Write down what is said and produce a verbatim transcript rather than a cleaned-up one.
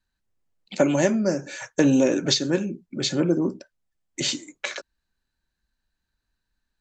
فالمهم ال- البشاميل البشاميل دول